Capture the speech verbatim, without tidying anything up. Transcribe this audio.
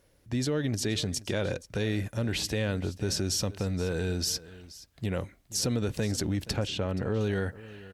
These organizations get it. They understand that this is something that is, you know, some of the things that we've touched on earlier